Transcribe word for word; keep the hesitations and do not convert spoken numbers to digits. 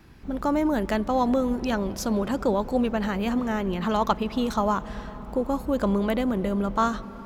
มันก็ไม่เหมือนกันปะวะมึงอย่างสมมติถ้าเกิดว่ากูมีปัญหาที่ทำงานอย่างเงี้ยทะเลาะกับพี่ๆเขาอะกูก็คุยกับมึงไม่ได้เหมือนเดิมแล้วปะ